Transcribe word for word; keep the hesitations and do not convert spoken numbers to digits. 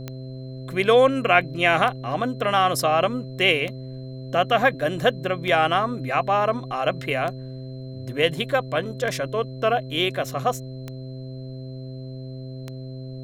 क्विलोन् राज्ञ्याः आमन्त्रणानुसारं ते ततः गन्धद्रव्यानां व्यापारम् आरभ्य द्व्यधिकपञ्चशतोत्तरएकसहस्र